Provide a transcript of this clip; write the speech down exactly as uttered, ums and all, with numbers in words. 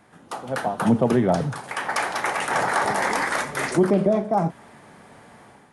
Muito obrigado. Gutenberg Carvalho.